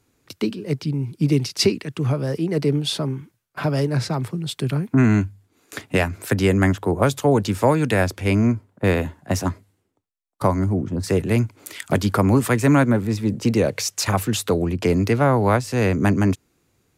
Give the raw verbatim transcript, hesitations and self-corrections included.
del af din identitet, at du har været en af dem, som har været en af samfundets støtter, ikke? Mm. Ja, fordi at man skulle også tro, at de får jo deres penge, øh, altså kongehuset selv, ikke? Og de kom ud, for eksempel, hvis vi, de der taffelstol igen, det var jo også, øh, man, man